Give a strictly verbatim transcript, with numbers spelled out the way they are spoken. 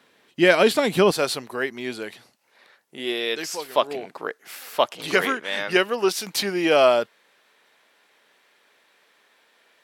Yeah, Ice Nine Kills has some great music. Yeah, it's fucking, fucking great. Fucking you great, ever, man. You ever listen to the... Uh,